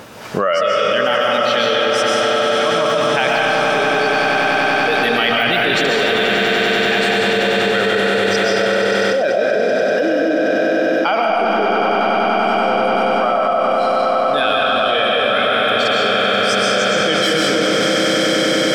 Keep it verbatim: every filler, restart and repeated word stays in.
Right. So they're not running shows. I don't know if it's packed. They might. I think they're still in Nashville or wherever it is. Yeah. They, I don't think they're no. Yeah, right. They're still